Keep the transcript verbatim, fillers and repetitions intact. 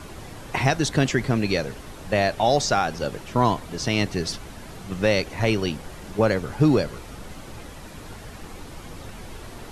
have this country come together, that all sides of it, Trump, DeSantis, Vivek, Haley, whatever, whoever,